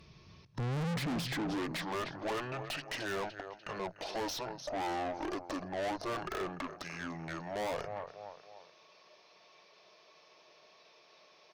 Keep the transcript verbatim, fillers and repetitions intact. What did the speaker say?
Chester Regiment went into camp in a pleasant grove at the northern end of the Union line.